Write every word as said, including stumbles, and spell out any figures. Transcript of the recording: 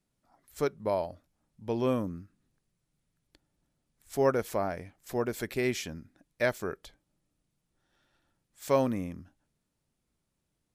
football, balloon. Fortify, fortification, effort. Phoneme,